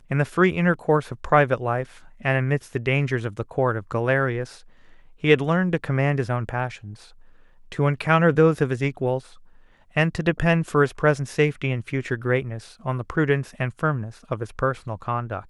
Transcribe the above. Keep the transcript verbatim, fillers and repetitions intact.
In the free intercourse of private life, and amidst the dangers of the court of Galerius, he had learned to command his own passions, to encounter those of his equals, and to depend for his present safety and future greatness on the prudence and firmness of his personal conduct.